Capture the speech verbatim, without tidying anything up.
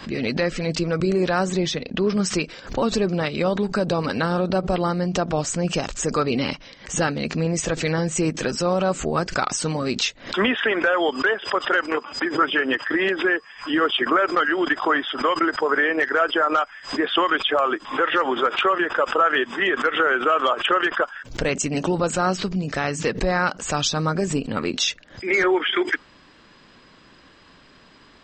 Bi oni definitivno bili razriješeni dužnosti, potrebna je i odluka Doma naroda parlamenta Bosne i Hercegovine. Zamjenik ministra financija i trezora Fuad Kasumović. Mislim da je ovo bespotrebno izlaženje krize i očigledno ljudi koji su dobili povjerenje građana gdje su obećali državu za čovjeka, prave dvije države za dva čovjeka. Predsjednik kluba zastupnika es de pe a Saša Magazinović. Nije uopšte